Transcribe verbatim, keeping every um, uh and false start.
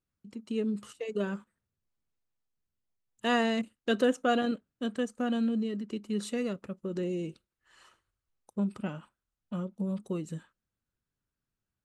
Titia por chegar. É, eu tô esperando, eu tô esperando o dia de titio chegar para poder comprar alguma coisa.